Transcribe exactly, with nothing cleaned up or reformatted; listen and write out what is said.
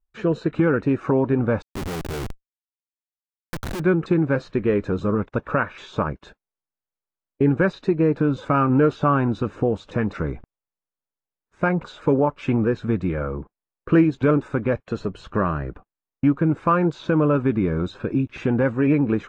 Social Security fraud investigators. Accident investigators are at the crash site. Investigators found no signs of forced entry. Thanks for watching this video. Please don't forget to subscribe. You can find similar videos for each and every English